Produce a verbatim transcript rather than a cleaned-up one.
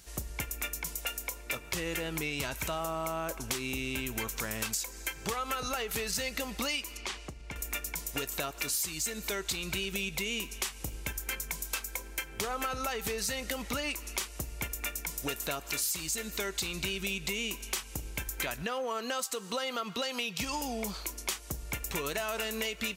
Epitome, I thought we were friends. Bro, my life is incomplete without the season thirteen D V D. Bro, my life is incomplete without the season thirteen D V D. Got no one else to blame, I'm blaming you. Put out an A P